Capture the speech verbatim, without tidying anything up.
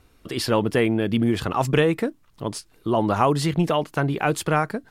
dat Israël meteen die muur is gaan afbreken. Want landen houden zich niet altijd aan die uitspraken.